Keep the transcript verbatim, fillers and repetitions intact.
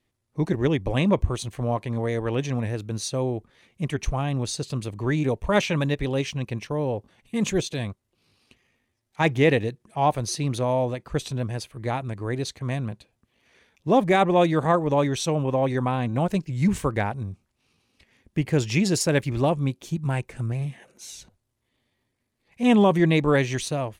Who could really blame a person from walking away a religion when it has been so intertwined with systems of greed, oppression, manipulation, and control? Interesting. I get it. It often seems all that Christendom has forgotten the greatest commandment. Love God with all your heart, with all your soul, and with all your mind. No, I think that you've forgotten. Because Jesus said, if you love me, keep my commands. And love your neighbor as yourself.